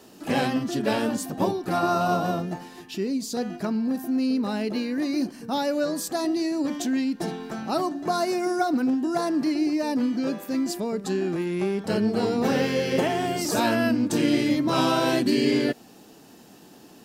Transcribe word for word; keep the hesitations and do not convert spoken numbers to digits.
Can't you dance the polka? She said, come with me, my dearie, I will stand you a treat. I'll buy you rum and brandy and good things for to eat. And away, Santy, my dear.